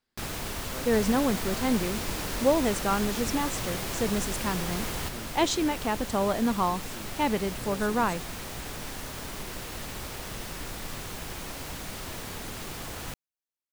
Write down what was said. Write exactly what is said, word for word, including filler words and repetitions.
"There is no one to attend you. Wool has gone with his master," said Missus Condiment, as she met Capitola in the hall, habited for her ride.